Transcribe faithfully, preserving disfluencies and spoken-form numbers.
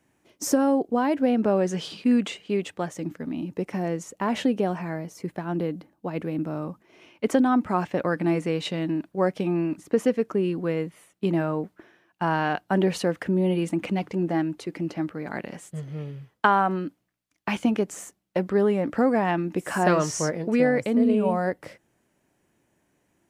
So Wide Rainbow is a huge, huge blessing for me because Ashley Gale Harris, who founded Wide Rainbow, it's a nonprofit organization working specifically with, you know, uh, underserved communities and connecting them to contemporary artists. Mm-hmm. Um, I think it's a brilliant program because so we're in New York.